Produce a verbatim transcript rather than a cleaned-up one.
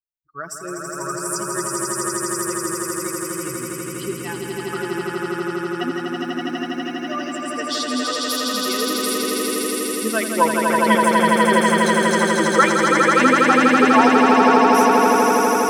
Aggressive or secret kidnapping her. And then realizes that she knows who he is. He's like, well, I can't say this. Right here, in front of all the walls.